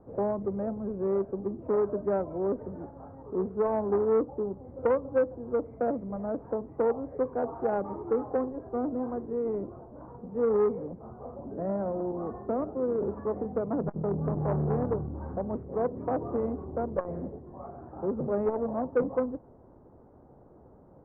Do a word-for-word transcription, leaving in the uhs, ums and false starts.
Bom, do mesmo jeito, vinte e oito de agosto, o João Lúcio, todos esses hospitais de Manaus estão todos sucateados, sem condições nenhuma de, de uso. É, o, tanto os profissionais da saúde estão fazendo, como os próprios pacientes também. Os banheiros não têm condições.